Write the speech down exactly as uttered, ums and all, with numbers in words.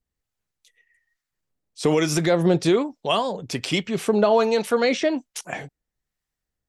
So what does the government do? Well, to keep you from knowing information,